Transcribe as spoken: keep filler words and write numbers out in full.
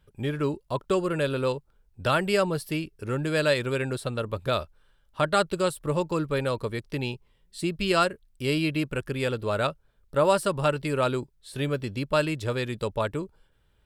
నిరుడు అక్టోబరు నెలలో దాండియా మస్తీ రెండువేల ఇరవై రెండు సందర్భంగా హఠాత్తుగా స్పృహ కోల్పోయిన ఒక వ్యక్తిని సీపీఆర్, ఏఈడీ ప్రక్రియల ద్వారా ప్రవాస భారతీయురాలు శ్రీమతి దీపాలీ ఝవేరీతో పాటు